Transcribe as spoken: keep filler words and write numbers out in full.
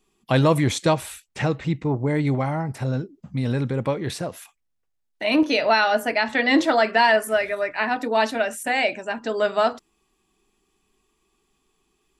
I love your stuff. Tell people where you are and tell me a little bit about yourself. Thank you. Wow. It's like after an intro like that, it's like, like I have to watch what I say because I have to live up to